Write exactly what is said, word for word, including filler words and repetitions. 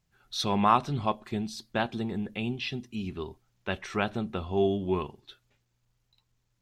Sir Martin Hopkins battling an ancient evil that threatened the whole world.